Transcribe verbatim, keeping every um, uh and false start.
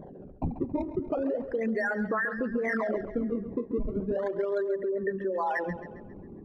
To take the Phoenix game down, Barnes began an extended ticket availability at the end of July.